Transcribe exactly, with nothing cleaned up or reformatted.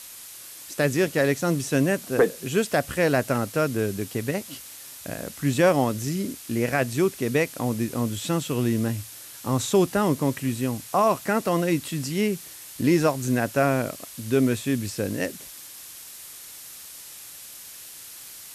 C'est-à-dire qu'Alexandre Bissonnette, oui. juste après l'attentat de, de Québec, euh, plusieurs ont dit « les radios de Québec ont, des, ont du sang sur les mains », en sautant aux conclusions. Or, quand on a étudié les ordinateurs de M. Bissonnette,